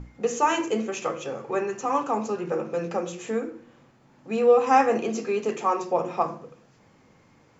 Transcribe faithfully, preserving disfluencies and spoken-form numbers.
Besides infrastructure, when the town council development comes through, we will have an integrated transport hub